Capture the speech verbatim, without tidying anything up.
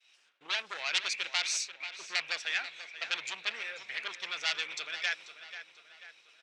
लोनको हरेक spare parts उपलब्ध छ यहाँ। तपाईले जुन पनि भेहिकल किन्न जाँदै हुनुहुन्छ भने त्यहाँ